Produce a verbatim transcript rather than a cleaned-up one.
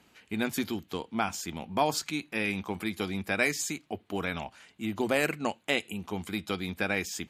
Innanzitutto, Massimo, Boschi è in conflitto di interessi oppure no? Il governo è in conflitto di interessi